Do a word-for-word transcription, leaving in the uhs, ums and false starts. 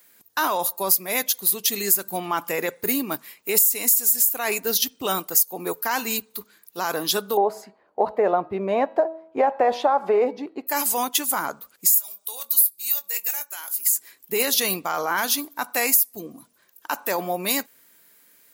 A Orcosméticos utiliza como matéria-prima essências extraídas de plantas como eucalipto, laranja doce, hortelã-pimenta e até chá verde e carvão ativado. E são todos biodegradáveis, desde a embalagem até a espuma. Até o momento,